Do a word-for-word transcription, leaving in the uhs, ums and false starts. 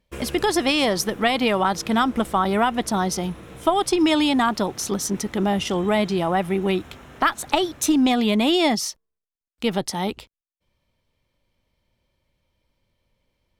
It's because of ears that radio ads can amplify your advertising. forty million adults listen to commercial radio every week. That's eighty million ears, give or take.